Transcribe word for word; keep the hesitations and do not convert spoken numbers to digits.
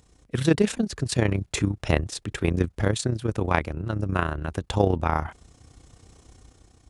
It was a difference concerning two pence between the persons with the wagon and the man at the toll bar.